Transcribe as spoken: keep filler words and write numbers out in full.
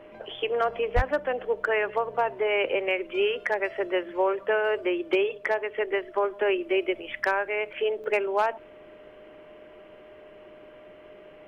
Hipnotizează pentru că e vorba de energii care se dezvoltă, de idei care se dezvoltă, idei de mișcare, fiind preluate